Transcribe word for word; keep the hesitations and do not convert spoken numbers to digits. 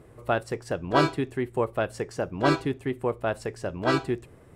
five, six, seven. one, two, three, four, five, six, seven. one, two, three, four, five, six, seven. one, two, three.